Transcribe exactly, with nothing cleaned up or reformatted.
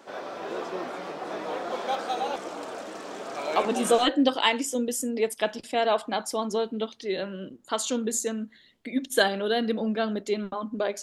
Aber die sollten doch eigentlich so ein bisschen, jetzt gerade die Pferde auf den Azoren, sollten doch die, ähm, fast schon ein bisschen geübt sein, oder? In dem Umgang mit den Mountainbikes.